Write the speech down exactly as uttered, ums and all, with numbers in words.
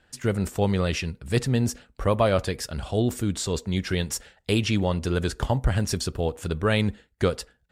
driven formulation, vitamins, probiotics, and whole food sourced nutrients, A G one delivers comprehensive support for the brain, gut,